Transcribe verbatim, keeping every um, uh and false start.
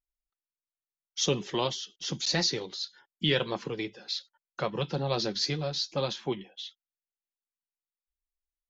Són flors subsèssils i hermafrodites que broten a les axil·les de les fulles.